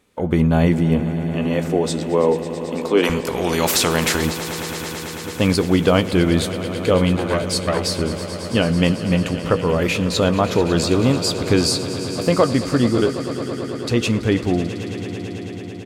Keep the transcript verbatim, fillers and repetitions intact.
will be Navy and, and Air Force as well, including all the officer entry. The things that we don't do is go into that space of, you know, men- mental preparation so much, or resilience, because I think I'd be pretty good at teaching people